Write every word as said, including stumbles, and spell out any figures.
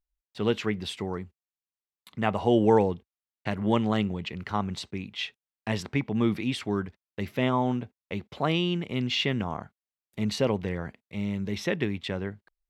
So let's read the story. Now the whole world had one language and common speech. As the people moved eastward, they found a plain in Shinar and settled there. And they said to each other,